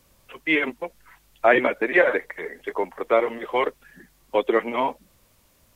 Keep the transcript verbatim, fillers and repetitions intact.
su tiempo. Hay materiales que se comportaron mejor, otros no,